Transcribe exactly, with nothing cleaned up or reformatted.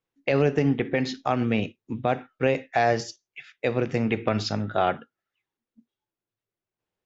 Everything depends on me, but pray as if everything depends on God.